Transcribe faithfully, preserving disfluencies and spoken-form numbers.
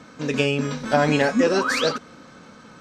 in the game. I mean, uh, that's... Uh,